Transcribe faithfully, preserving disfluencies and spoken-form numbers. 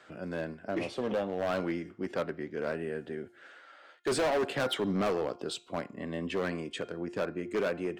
And then, I don't know, somewhere down the line, we, we thought it'd be a good idea to do, because all the cats were mellow at this point and enjoying each other. We thought it'd be a good idea